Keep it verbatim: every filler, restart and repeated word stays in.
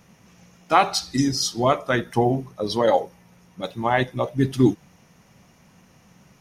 That is what I told as well, but might not be true.